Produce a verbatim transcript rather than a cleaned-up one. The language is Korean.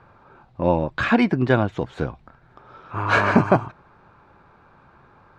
어, 칼이 등장할 수 없어요. 아.